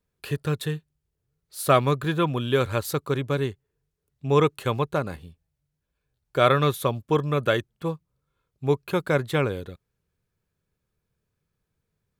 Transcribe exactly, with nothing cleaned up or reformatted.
ଦୁଃଖିତ ଯେ ସାମଗ୍ରୀର ମୂଲ୍ୟ ହ୍ରାସ କରିବାରେ ମୋର କ୍ଷମତା ନାହିଁ, କାରଣ ସମ୍ପୂର୍ଣ୍ଣ ଦାୟିତ୍ୱ ମୁଖ୍ୟ କାର୍ଯ୍ୟାଳୟର।